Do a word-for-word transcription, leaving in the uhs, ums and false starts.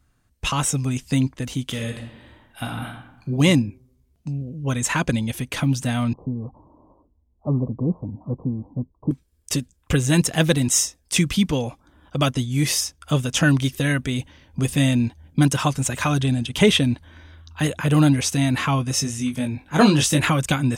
possibly think that he could uh, win what is happening if it comes down to a litigation or to, to to present evidence to people about the use of the term geek therapy within mental health and psychology and education. I, I don't understand how this is even, I don't understand how it's gotten this